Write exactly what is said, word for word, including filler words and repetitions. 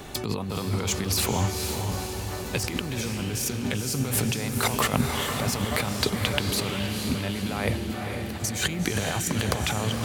besonderen Hörspiels vor. Es geht um die Journalistin Elizabeth Jane Cochran, besser bekannt unter dem Pseudonym Nellie Bly. Sie schrieb ihre ersten Reportagen